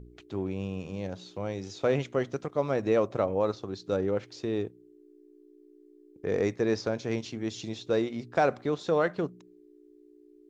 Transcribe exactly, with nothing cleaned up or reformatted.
em, em ações. Isso aí a gente pode até trocar uma ideia outra hora sobre isso daí. Eu acho que você... é interessante a gente investir nisso daí. E, cara, porque o celular que eu